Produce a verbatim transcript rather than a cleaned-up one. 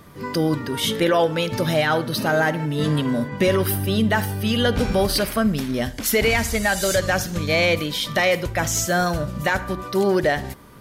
Todos, pelo aumento real do salário mínimo, pelo fim da fila do Bolsa Família. Serei a senadora das mulheres, da educação, da cultura,